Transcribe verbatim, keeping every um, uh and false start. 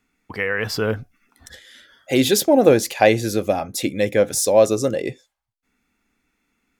area, so he's just one of those cases of um, technique over size, isn't he?